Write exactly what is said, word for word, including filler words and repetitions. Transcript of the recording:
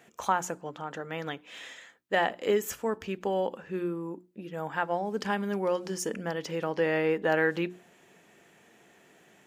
classical Tantra mainly, that is for people who, you know, have all the time in the world to sit and meditate all day, that are deep